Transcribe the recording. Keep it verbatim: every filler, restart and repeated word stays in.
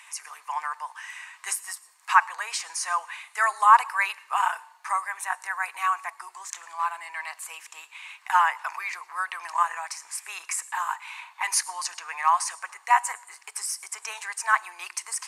It's really vulnerable, this, this population. So there are a lot of great uh, programs out there right now. In fact, Google's doing a lot on internet safety. Uh, we, we're doing a lot at Autism Speaks, uh, and schools are doing it also. But that's a, it's, a, it's a danger. It's not unique to this